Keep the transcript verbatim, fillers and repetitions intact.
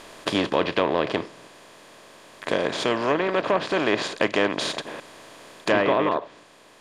keys, but I just don't like him. Okay, so running across the list against David. We've got a lot.